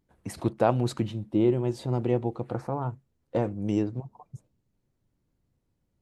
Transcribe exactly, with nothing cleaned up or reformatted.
Escutar a música o dia inteiro, mas você não abrir a boca pra falar. É a mesma.